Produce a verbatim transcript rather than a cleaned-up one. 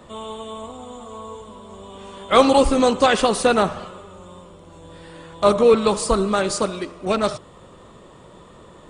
عمره ثمانية عشر سنة، أقول له صل ما يصلي وأنا